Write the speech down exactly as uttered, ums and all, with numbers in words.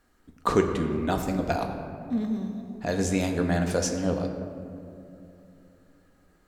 could do nothing about. Mm-hmm. How does the anger manifest in your life?